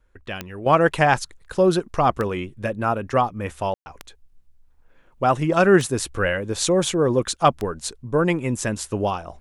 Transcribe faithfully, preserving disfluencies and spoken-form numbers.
Put down your water cask, close it properly, that not a drop may fall out. While he utters this prayer, the sorcerer looks upwards, burning incense the while.